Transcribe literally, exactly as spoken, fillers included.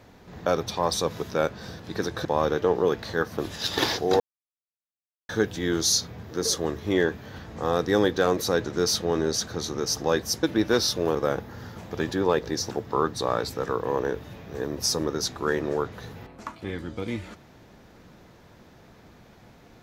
at a toss-up with that, because it could I don't really care for them. Or could use this one here. Uh, the only downside to this one is because of this lights. Could be this one or that, but I do like these little bird's eyes that are on it and some of this grain work. Okay, everybody.